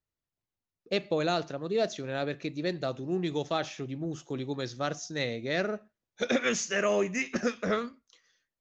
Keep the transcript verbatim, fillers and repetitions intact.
E poi l'altra motivazione era perché è diventato un unico fascio di muscoli come Schwarzenegger, steroidi,